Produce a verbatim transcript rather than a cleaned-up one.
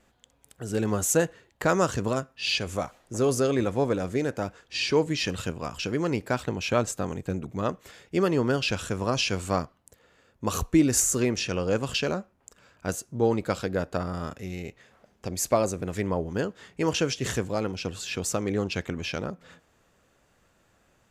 זה למעשה כמה החברה שווה. זה עוזר לי לבוא ולהבין את השווי של חברה. עכשיו, אם אני אקח למשל, סתם אני אתן דוגמה, אם אני אומר שהחברה שווה מכפיל עשרים של הרווח שלה, אז בואו ניקח רגע את, ה, את המספר הזה ונבין מה הוא אומר. אם עכשיו יש לי חברה למשל שעושה מיליון שקל בשנה,